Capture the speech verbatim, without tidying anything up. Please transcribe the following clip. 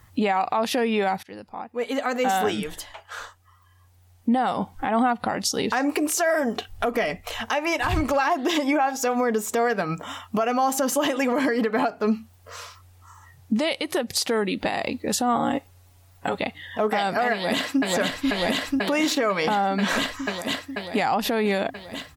Yeah, I'll show you after the pod. Wait, are they um, sleeved? No, I don't have card sleeves. I'm concerned. Okay. I mean, I'm glad that you have somewhere to store them, but I'm also slightly worried about them. They, it's a sturdy bag. It's not like... Okay. Okay. Um, anyway, right. anyway, anyway, anyway. Please show me. Um, anyway, anyway. Yeah, I'll show you.